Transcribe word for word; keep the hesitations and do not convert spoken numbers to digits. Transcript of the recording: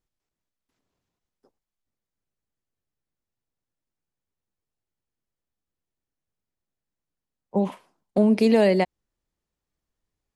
Uf, un kilo de la...